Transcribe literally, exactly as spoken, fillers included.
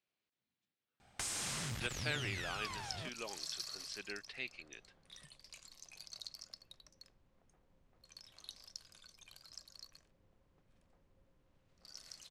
The ferry line is too long to consider taking it.